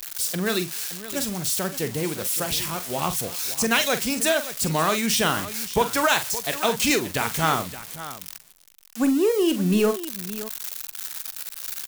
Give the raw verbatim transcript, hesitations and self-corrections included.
And really, who doesn't want to start their day with a fresh hot waffle? Tonight La Quinta, tomorrow you shine. Book direct at L Q dot com. When you need meal...